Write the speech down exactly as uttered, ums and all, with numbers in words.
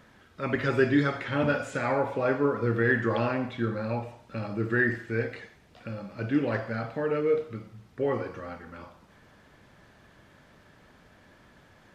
uh, because they do have kind of that sour flavor. They're very drying to your mouth. Uh, they're very thick. Um, I do like that part of it, but boy, they dry in your mouth.